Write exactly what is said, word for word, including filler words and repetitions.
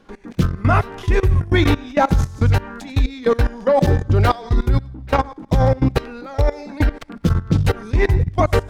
My curiosity arose and I looked up on the line. It was